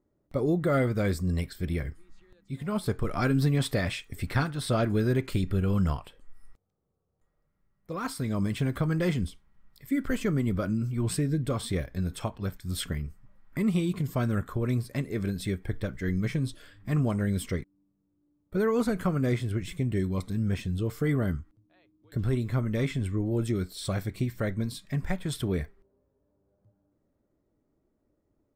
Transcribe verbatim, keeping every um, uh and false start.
but we'll go over those in the next video. You can also put items in your stash if you can't decide whether to keep it or not. The last thing I'll mention are commendations. If you press your menu button, you will see the dossier in the top left of the screen. In here you can find the recordings and evidence you have picked up during missions and wandering the street. But there are also commendations which you can do whilst in missions or free roam. Completing commendations rewards you with cipher key fragments and patches to wear.